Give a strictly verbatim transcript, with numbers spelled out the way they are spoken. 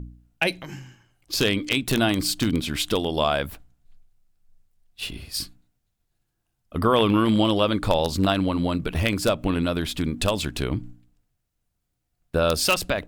I saying eight to nine students are still alive. Jeez. A girl in room one eleven calls nine one one but hangs up when another student tells her to. The suspect